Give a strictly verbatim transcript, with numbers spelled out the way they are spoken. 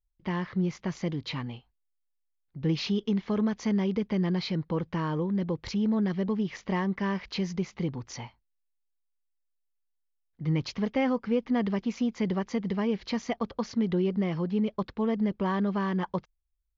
táh města Sedlčany. Bližší informace najdete na našem portálu nebo přímo na webových stránkách ČEZ Distribuce. Dne čtvrtého května dva tisíce dvacet dva je v čase od osmi do jedné hodiny odpoledne plánována od